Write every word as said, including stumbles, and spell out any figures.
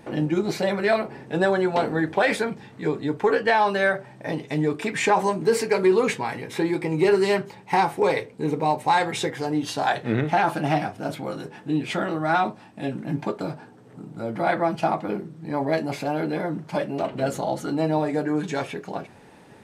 and do the same with the other. And then when you want to replace them, you'll, you'll put it down there and, and you'll keep shuffling. This is going to be loose, mind you, so you can get it in halfway. There's about five or six on each side, mm-hmm. half and half. That's where the, then you turn it around and, and put the, the driver on top of it, you know, right in the center there and tighten it up. That's all. And then all you got to do is adjust your clutch.